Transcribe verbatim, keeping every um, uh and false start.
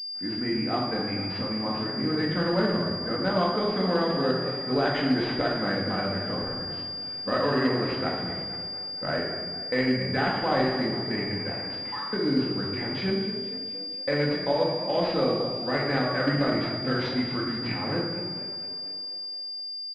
Just maybe up them, meaning somebody wants to review, and they turn away from it. You know, no, I'll go somewhere else where they'll actually respect my, my other coworkers, right? Or you'll respect me, right? And that's why I think being advanced. Part of it is retention, and it's all, also, right now, everybody's thirsty for new talent.